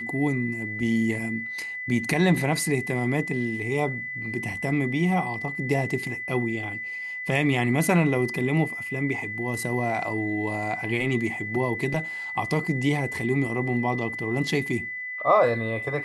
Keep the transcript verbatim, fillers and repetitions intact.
يكون بي بيتكلم في نفس الاهتمامات اللي هي بتهتم بيها، اعتقد دي هتفرق قوي يعني. فاهم؟ يعني مثلا لو اتكلموا في افلام بيحبوها سوا او اغاني بيحبوها وكده، اعتقد دي هتخليهم يقربوا من بعض اكتر. ولا انت شايف ايه؟ اه يعني كده